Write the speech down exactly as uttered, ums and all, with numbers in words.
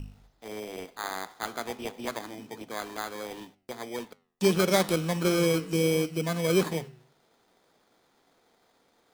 eh, a falta de diez días dejamos un poquito al lado el que ha vuelto. Sí, es verdad que el nombre de, de, de Manu Vallejo